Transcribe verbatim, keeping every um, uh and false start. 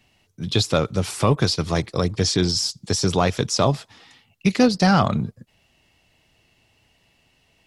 just the the focus of like like this is this is life itself, it goes down.